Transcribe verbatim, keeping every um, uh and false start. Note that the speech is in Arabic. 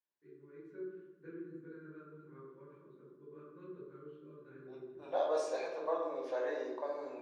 إن هو يكسب، ده بالنسبة لي أنا بقى متعة وفرحة بصراحة، بابقى أتنطط على وش الأرض عادي جدًا. لأ، بس حتّة برضه إن الفريق يكون